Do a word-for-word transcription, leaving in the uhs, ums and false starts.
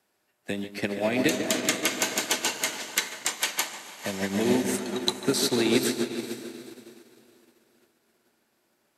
Then you can wind it and remove the sleeve.